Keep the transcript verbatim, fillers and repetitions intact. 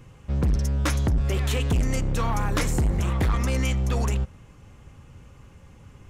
They kicking the door, I listen, they coming in through the